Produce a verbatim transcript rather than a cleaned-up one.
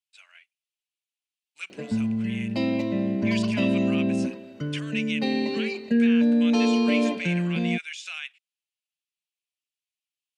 Liberals helped create it. Here's Calvin Robinson turning it right back on this race baiter on the other side.